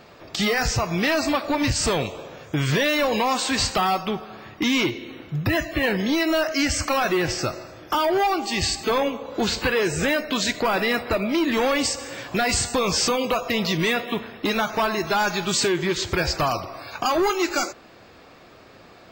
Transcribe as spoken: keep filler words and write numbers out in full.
que essa mesma comissão venha ao nosso Estado e determina e esclareça aonde estão os trezentos e quarenta milhões na expansão do atendimento e na qualidade do serviço prestado. A única